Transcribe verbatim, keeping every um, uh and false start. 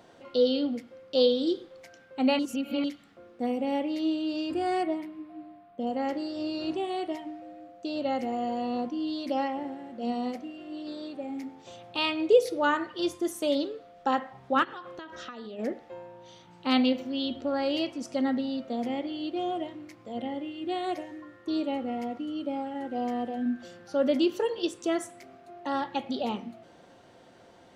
A, A, and then you feel da-da-dee-da-dum, da-da-dee-da-dum, dee-da-da-dee-da-da-dee-dum. And this one is the same, but one octave higher. And if we play it, it's gonna be da-da-dee-da-dum, da-da-dee-da-dum, dee-da-da-dee-da-da-dum. So the difference is just uh, at the end.